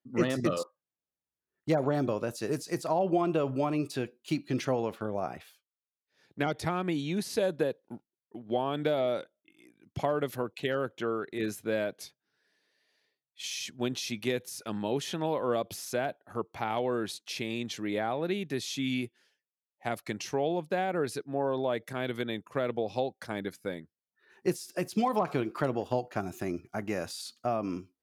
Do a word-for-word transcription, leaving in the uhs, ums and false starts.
Rambo. It's, it's, yeah, Rambo. That's it. It's it's all Wanda wanting to keep control of her life. Now, Tommy, you said that Wanda, part of her character is that she, when she gets emotional or upset, her powers change reality. Does she have control of that, or is it more like kind of an Incredible Hulk kind of thing? It's it's more of like an Incredible Hulk kind of thing, I guess. Um,